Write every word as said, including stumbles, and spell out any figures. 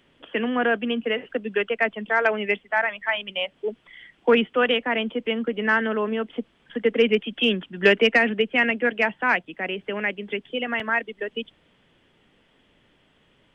Se numără, bineînțeles, că Biblioteca Centrală a Universitară Mihai Eminescu, cu o istorie care începe încă din anul o mie opt sute treizeci și cinci, Biblioteca Județeană Gheorghe Asachi, care este una dintre cele mai mari biblioteci